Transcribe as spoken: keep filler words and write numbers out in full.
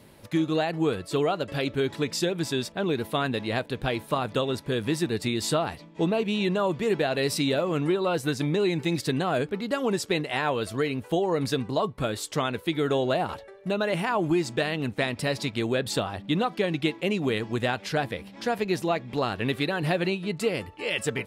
Google AdWords or other pay-per-click services only to find that you have to pay five dollars per visitor to your site. Or maybe you know a bit about S E O and realise there's a million things to know, but you don't want to spend hours reading forums and blog posts trying to figure it all out. No matter how whiz-bang and fantastic your website, you're not going to get anywhere without traffic. Traffic is like blood, and if you don't have any, you're dead. Yeah, it's a bit